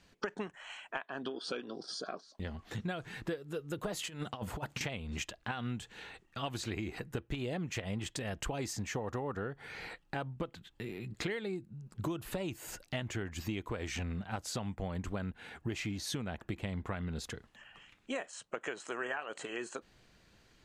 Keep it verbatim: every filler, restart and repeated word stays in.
Britain and also north-south. Yeah. Now, the, the the question of what changed, and obviously the P M changed uh, twice in short order, uh, but uh, clearly good faith entered the equation at some point when Rishi Sunak became Prime Minister. Yes, because the reality is that